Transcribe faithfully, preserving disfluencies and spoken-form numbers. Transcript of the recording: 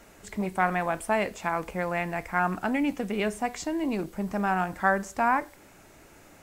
Which can be found on my website at child care land dot com underneath the video section, and you would print them out on cardstock.